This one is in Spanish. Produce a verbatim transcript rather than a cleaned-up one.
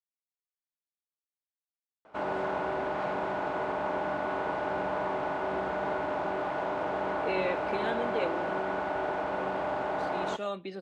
Eh, generalmente uno. Si yo empiezo